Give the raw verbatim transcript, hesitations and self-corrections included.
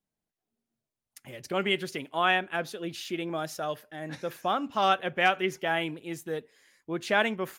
Yeah, it's going to be interesting. I am absolutely shitting myself. And the fun part about this game is that we were chatting before